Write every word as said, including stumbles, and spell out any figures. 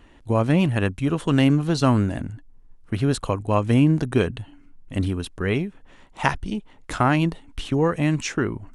Gauvain had a beautiful name of his own then, for he was called Gauvain the Good, and he was brave, happy, kind, pure, and true.